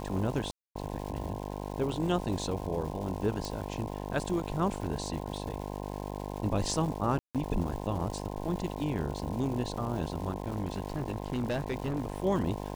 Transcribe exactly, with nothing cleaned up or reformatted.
to another scientific man, there was nothing so horrible in vivisection as to account for this secrecy, and by some odd leap in my thoughts, the pointed ears and luminous eyes of Montgomery's attendant came back again before me